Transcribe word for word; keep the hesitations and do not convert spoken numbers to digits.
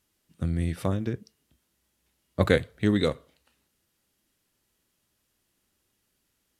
Let me find it. Okay, here we go.